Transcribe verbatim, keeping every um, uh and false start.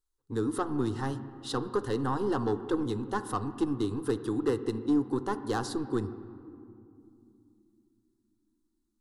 Ngữ văn mười hai, Sống có thể nói là một trong những tác phẩm kinh điển về chủ đề tình yêu của tác giả Xuân Quỳnh.